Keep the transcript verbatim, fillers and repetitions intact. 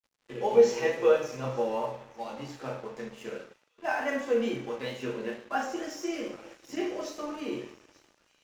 It always happens in Singapore for this kind of potential. Yeah, I'm sure need potential for that. But still the same. Same old story.